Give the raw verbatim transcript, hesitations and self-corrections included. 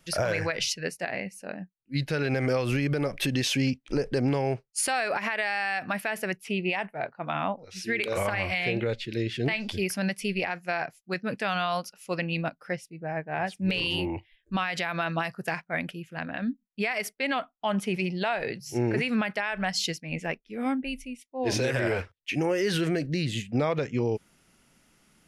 just call Aye. me Witch to this day. So you telling them else what you been up to this week? Let them know. So I had a my first ever T V advert come out, which is really that. exciting. Oh, congratulations! Thank you. So I'm in the T V advert with McDonald's for the new McCrispy burger. It's me, mm. Maya Jama, Michael Dapper, and Keith Lemon. Yeah, it's been on, on T V loads. Because mm. even my dad messages me. He's like, "You're on B T Sport." It's yeah. everywhere. Do you know what it is with McD's? Now that you're